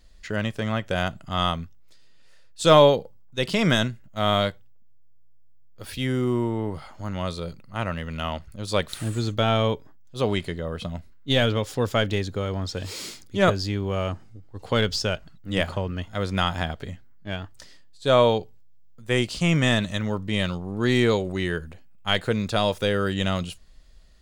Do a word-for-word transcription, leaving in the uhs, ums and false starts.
sure anything like that. Um, so they came in uh, a few, when was it? I don't even know. It was like, it was about, it was a week ago or so. Yeah, it was about four or five days ago, I want to say, because yep. you uh, were quite upset when yeah, you called me. I was not happy. Yeah. So they came in and were being real weird. I couldn't tell if they were, you know, just